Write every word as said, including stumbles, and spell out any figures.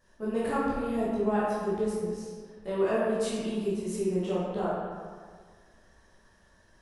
When the company heard the rights of the business, they were only too eager to see the job done.